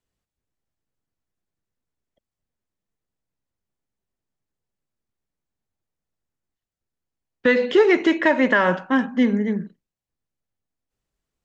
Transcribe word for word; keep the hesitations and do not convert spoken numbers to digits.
Perché che ti è capitato? Ah, dimmi, dimmi.